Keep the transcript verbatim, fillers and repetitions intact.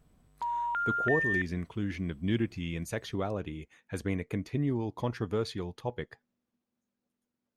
The Quarterly's inclusion of nudity and sexuality has been a continual controversial topic.